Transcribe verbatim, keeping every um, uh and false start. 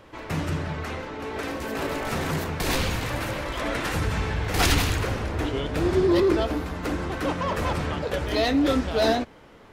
Schön. Scan und Plan.